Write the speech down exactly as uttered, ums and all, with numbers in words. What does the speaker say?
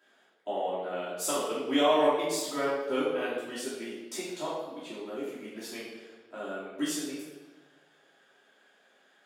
on uh, some of them. We are on Instagram though, and recently TikTok, which you'll know if you've been listening um, recently.